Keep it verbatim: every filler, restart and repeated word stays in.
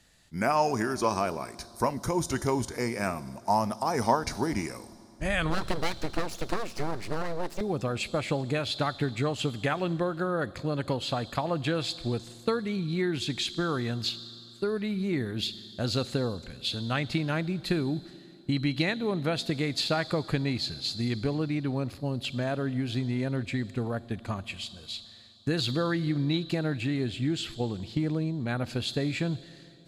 Now here's a highlight from Coast to Coast A M on iHeartRadio. And welcome back to Coast to Coast. George Noory with you with our special guest, Doctor Joseph Gallenberger, a clinical psychologist with thirty years experience, thirty years as a therapist. In nineteen ninety-two, he began to investigate psychokinesis, the ability to influence matter using the energy of directed consciousness. This very unique energy is useful in healing, manifestation,